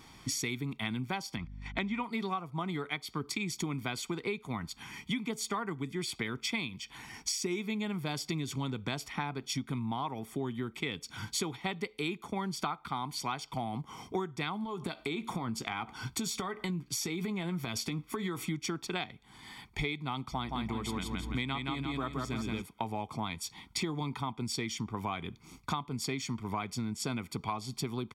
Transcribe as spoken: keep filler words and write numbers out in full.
saving and investing. And you don't need a lot of money or expertise to invest with Acorns. You can get started with your spare change. Saving and investing is one of the best habits you can model for your kids. So head to acorns.com slash calm or download the Acorns app to start in saving and investing for your future today. Paid non-client endorsement, endorsement may not, may not be a representative, representative of all clients. Tier one compensation provided. Compensation provides an incentive to positively